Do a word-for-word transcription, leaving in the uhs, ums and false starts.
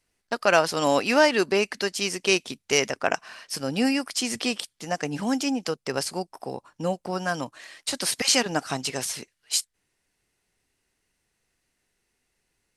だから、その、いわゆるベイクトチーズケーキって、だから、そのニューヨークチーズケーキってなんか日本人にとってはすごくこう、濃厚なの、ちょっとスペシャルな感じがす、し